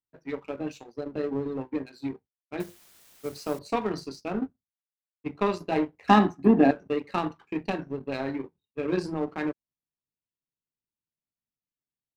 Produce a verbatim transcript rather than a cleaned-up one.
your credentials, then they will log in as you, right? With self-sovereign system, because they can't do that, they can't pretend that they are you. There is no kind of